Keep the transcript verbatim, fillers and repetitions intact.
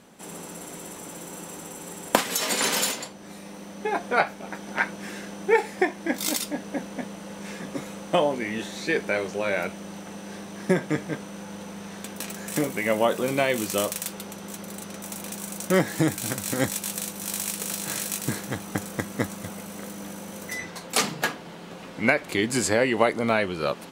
Holy shit, that was loud. I think I woke the neighbours up. And that, kids, is how you wake the neighbours up.